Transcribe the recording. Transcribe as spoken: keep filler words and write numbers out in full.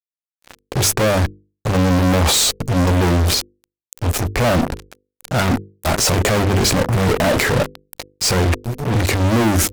is there on the moss and the leaves of the plant. Um, that's okay, but it's not very accurate. So we can move